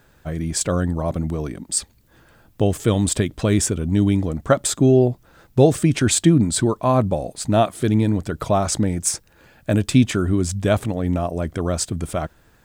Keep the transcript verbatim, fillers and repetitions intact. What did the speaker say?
starring Robin Williams. Both films take place at a New England prep school. Both feature students who are oddballs, not fitting in with their classmates, and a teacher who is definitely not like the rest of the faculty.